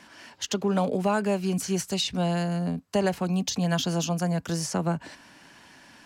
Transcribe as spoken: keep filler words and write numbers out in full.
szczególną uwagę, więc jesteśmy telefonicznie, nasze zarządzania kryzysowe